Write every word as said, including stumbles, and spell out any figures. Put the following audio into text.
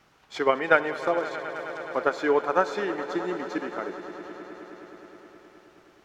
主は皆にふさわしく私を正しい道に導かれる。